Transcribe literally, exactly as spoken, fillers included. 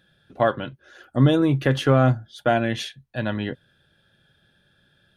department are mainly Quechua, Spanish, and Amerindian.